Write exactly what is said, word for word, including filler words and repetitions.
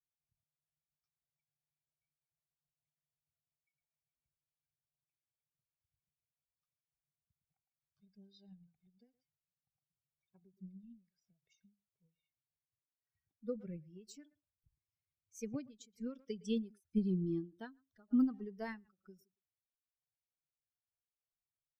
Продолжаем наблюдать. Об изменениях сообщу позже. Добрый вечер. Сегодня четвертый день эксперимента. Мы наблюдаем, как из...